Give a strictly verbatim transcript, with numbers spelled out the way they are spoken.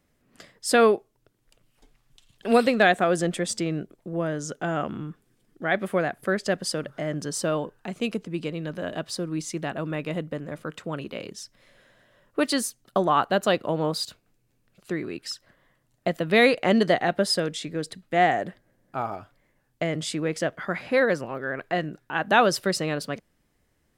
So one thing that I thought was interesting was um, right before that first episode ends. So I think at the beginning of the episode, we see that Omega had been there for twenty days, which is a lot. That's like almost three weeks. At the very end of the episode, she goes to bed uh-huh. and she wakes up. Her hair is longer. And, and I, that was the first thing I was like,